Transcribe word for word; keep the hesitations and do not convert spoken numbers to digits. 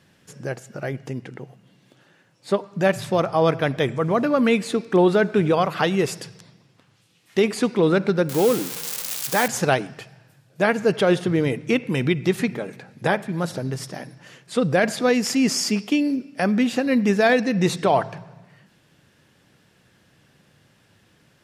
That's the right thing to do. So that's for our context. But whatever makes you closer to your highest, takes you closer to the goal, that's right. That's the choice to be made. It may be difficult. That we must understand. So that's why you see, seeking, ambition and desire, they distort.